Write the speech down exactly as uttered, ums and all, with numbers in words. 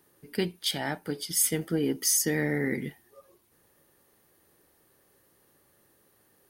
A good chap, which is simply absurd.